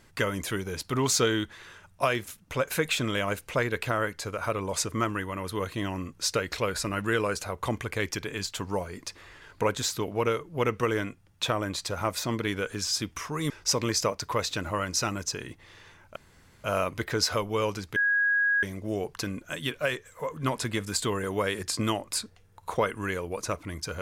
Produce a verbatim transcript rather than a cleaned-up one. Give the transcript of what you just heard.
going through this, but also I've pl- fictionally I've played a character that had a loss of memory when I was working on Stay Close, and I realised how complicated it is to write. But I just thought, what a what a brilliant challenge to have somebody that is supreme suddenly start to question her own sanity uh, because her world is being warped. And uh, you know, I, not to give the story away, it's not quite real what's happening to her.